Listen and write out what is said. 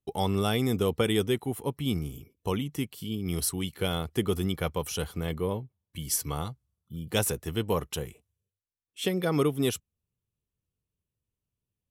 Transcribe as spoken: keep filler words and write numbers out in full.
online do periodyków opinii, Polityki, Newsweeka, Tygodnika Powszechnego, Pisma i Gazety Wyborczej. Sięgam również